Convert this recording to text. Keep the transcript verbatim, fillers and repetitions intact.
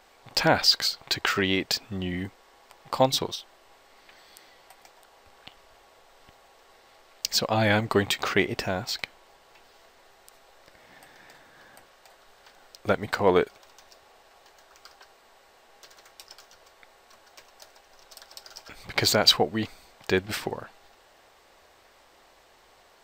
tasks to create new consoles. So I am going to create a task. Let me call it because that's what we did before.